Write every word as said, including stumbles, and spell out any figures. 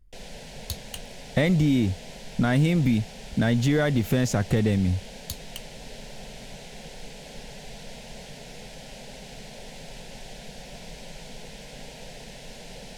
N D A na him be Nigeria Defence Academy.